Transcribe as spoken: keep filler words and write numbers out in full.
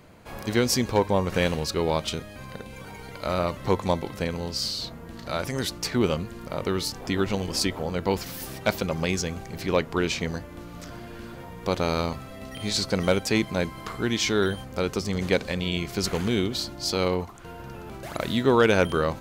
If you haven't seen Pokemon with animals, go watch it. Uh, Pokemon but with animals. Uh, I think there's two of them. Uh, there was the original and the sequel, and they're both effing amazing if you like British humor. But uh, he's just gonna meditate, and I'm pretty sure that it doesn't even get any physical moves. So uh, you go right ahead, bro.